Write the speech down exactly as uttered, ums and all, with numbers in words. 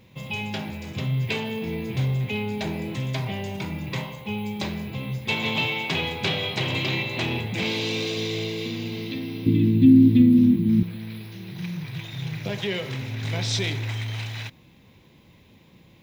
Thank you. Merci.